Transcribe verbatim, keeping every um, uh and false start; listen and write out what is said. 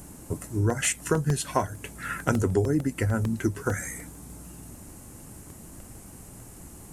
rushed from his heart, and the boy began to pray.